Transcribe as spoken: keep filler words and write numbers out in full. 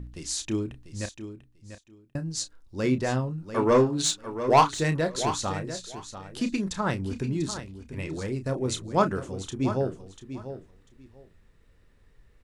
They stood, they stood, hands, lay down, arose, walked and exercised, keeping time with the music in a way that was wonderful to behold.